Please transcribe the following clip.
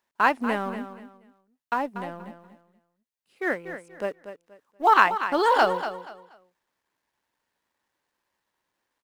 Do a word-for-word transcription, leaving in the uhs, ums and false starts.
I've known, I've known. Curious, but why? Hello.